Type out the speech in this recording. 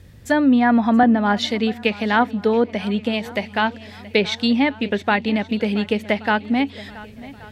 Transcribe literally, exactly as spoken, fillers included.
सम मियां मोहम्मद नवाज शरीफ के खिलाफ दो तहरीकें इस्तेहकाक पेश की हैं। पीपल्स पार्टी ने अपनी तहरीक इस्तेहकाक में